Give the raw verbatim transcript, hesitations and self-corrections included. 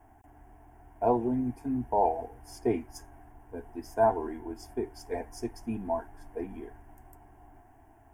Eldrington Ball states that the salary was fixed at sixty marks a year.